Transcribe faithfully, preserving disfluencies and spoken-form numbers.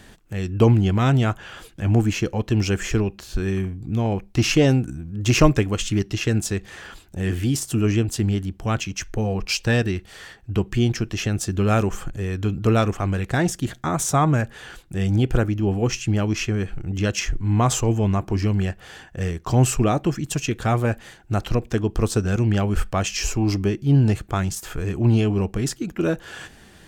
domniemania. Mówi się o tym, że wśród no, tysię... dziesiątek właściwie tysięcy wiz cudzoziemcy mieli płacić po cztery do pięciu tysięcy dolarów, dolarów amerykańskich, a same nieprawidłowości miały się dziać masowo na poziomie konsulatów i co ciekawe, na trop tego procederu miały wpaść służby innych państw Unii Europejskiej, które